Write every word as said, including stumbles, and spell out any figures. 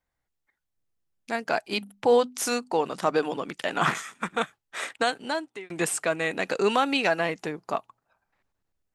なんか一方通行の食べ物みたいな。な、なんて言うんですかね。なんか旨味がないというか。